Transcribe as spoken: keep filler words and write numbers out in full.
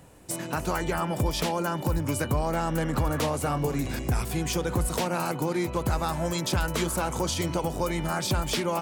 حتی اگه همو خوشحالم کنیم روزگارم نمیکنه گازم برید. رفیم شده کس خور هر گوری، دو توهم این چندی و سرخوشیم تا بخوریم هر شمشیر رو